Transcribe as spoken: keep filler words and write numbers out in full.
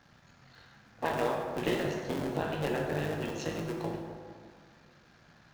Alors, l'élastine varie à l'intérieur d'une série de contours.